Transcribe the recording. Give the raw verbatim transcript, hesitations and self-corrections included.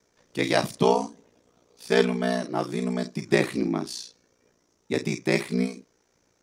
Και γι' αυτό θέλουμε να δίνουμε την τέχνη μας. Γιατί η τέχνη